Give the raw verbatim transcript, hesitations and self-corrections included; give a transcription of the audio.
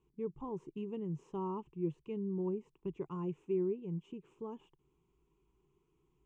your pulse even and soft, your skin moist, but your eye fiery and cheek flushed.